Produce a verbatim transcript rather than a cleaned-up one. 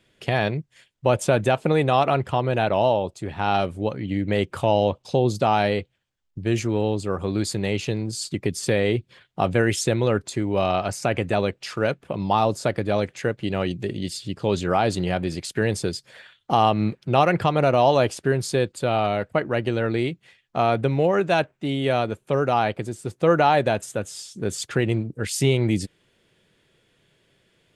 can, but uh, definitely not uncommon at all to have what you may call closed eye visuals or hallucinations, you could say, uh, very similar to uh, a psychedelic trip, a mild psychedelic trip. You know, you, you, you close your eyes and you have these experiences. Um, not uncommon at all. I experience it uh, quite regularly. Uh, the more that the uh, the third eye, because it's the third eye that's that's that's creating or seeing these